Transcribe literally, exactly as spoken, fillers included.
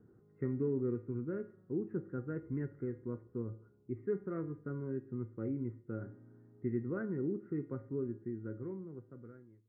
Чем долго рассуждать, лучше сказать меткое словцо, и все сразу становится на свои места. Перед вами лучшие пословицы из огромного собрания.